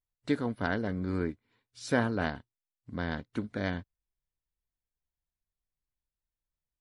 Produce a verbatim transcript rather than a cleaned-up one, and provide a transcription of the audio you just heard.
chứ không phải là người xa lạ mà chúng ta